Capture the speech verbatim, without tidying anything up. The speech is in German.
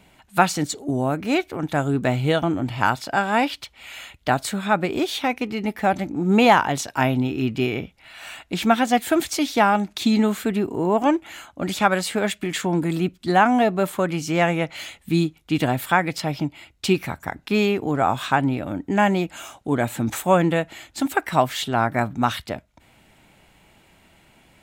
Was ins Ohr geht und darüber Hirn und Herz erreicht, dazu habe ich, Heike-Dine Körting, mehr als eine Idee. Ich mache seit fünfzig Jahren Kino für die Ohren und ich habe das Hörspiel schon geliebt, lange bevor die Serie wie die drei Fragezeichen, T K K G oder auch Hanni und Nanni oder Fünf Freunde zum Verkaufsschlager machte.